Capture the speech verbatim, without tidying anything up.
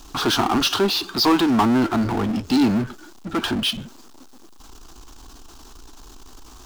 Frischer Anstrich soll den Mangel an neuen Ideen übertünchen.